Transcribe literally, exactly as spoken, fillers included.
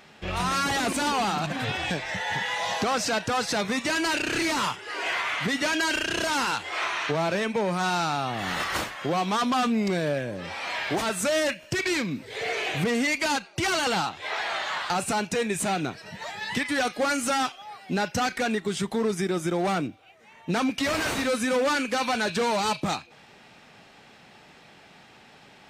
Haya, sawa. Tosha, tosha. Vijana ria. Vijana ra. Warembo ha. Wamama mwe. Wazee tibim. Vihiga tialala. Asanteni sana. Kitu ya kwanza nataka ni kushukuru zero zero one. Na mkiona zero zero one Governor Joe hapa,